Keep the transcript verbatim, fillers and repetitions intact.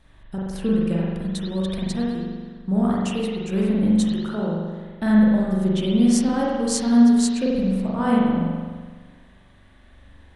Up through the gap and toward Kentucky, more entries were driven into the coal, and on the Virginia side were signs of stripping for iron ore.